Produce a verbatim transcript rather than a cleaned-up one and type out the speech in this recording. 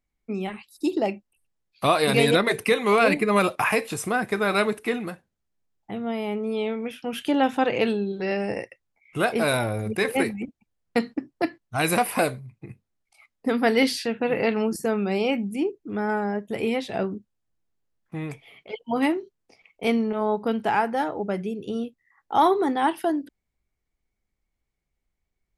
احكي لك. اه يعني جايه رمت كلمة بقى، يعني ايه؟ كده ما لقحتش اسمها، كده رمت كلمة. ايوه يعني مش مشكله فرق ال لا التسميات تفرق. دي. عايز افهم. معلش، فرق المسميات دي ما تلاقيهاش قوي. مم. المهم انه كنت قاعده وبعدين ايه، اه ما انا عارفه انتوا